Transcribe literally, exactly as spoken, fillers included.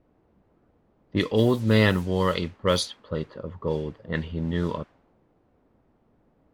The old man wore a breastplate of gold, and he knew of it.